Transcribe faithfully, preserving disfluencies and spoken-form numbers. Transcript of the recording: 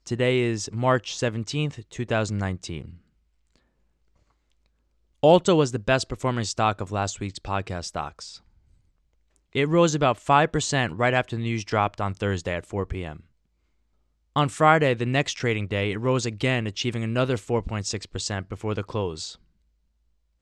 Today is March seventeenth, two thousand nineteen. Alta was the best performing stock of last week's podcast stocks. It rose about five percent right after the news dropped on Thursday at four p.m. On Friday, the next trading day, it rose again, achieving another four point six percent before the close.